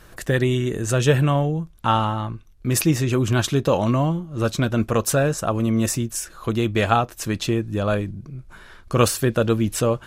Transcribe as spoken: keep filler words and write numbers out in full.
který zažehnou a myslí si, že už našli to ono, začne ten proces a oni měsíc chodí běhat, cvičit, dělají crossfit a doví co